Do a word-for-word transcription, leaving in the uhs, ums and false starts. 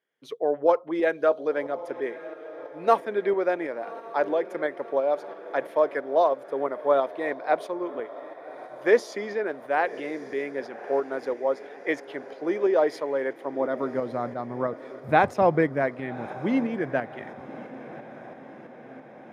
or what we end up living up to be. Nothing to do with any of that. I'd like to make the playoffs. I'd fucking love to win a playoff game. Absolutely. This season and that game being as important as it was is completely isolated from whatever goes on down the road. That's how big that game was. We needed that game.